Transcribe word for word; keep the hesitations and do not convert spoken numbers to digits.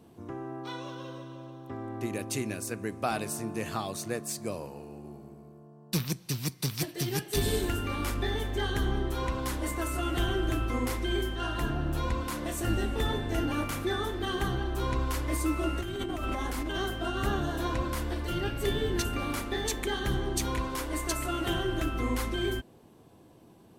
Tirachinas, everybody's in the house, let's go. Está sonando en tu vida, es el deporte nacional, es un continuo carnaval. El Tirachinas está sonando en tu vida.